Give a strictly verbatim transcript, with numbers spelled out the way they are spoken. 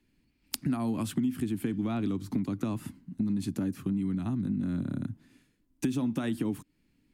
Nou, als ik me niet vergis, in februari loopt het contract af. En dan is het tijd voor een nieuwe naam. En uh, het is al een tijdje over